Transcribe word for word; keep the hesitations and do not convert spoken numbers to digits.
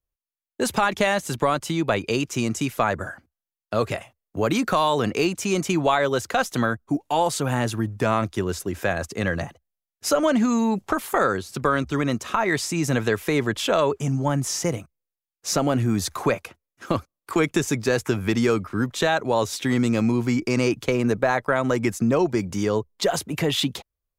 This podcast is brought to you by A T and T Fiber. Okay, what do you call an A T and T wireless customer who also has redonkulously fast internet? Someone who prefers to burn through an entire season of their favorite show in one sitting. Someone who's quick. Quick to suggest a video group chat while streaming a movie in eight K in the background like it's no big deal just because she can.